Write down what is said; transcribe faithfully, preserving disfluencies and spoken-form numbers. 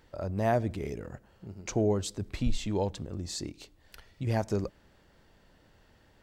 a navigator mm-hmm. towards the peace you ultimately seek. You have to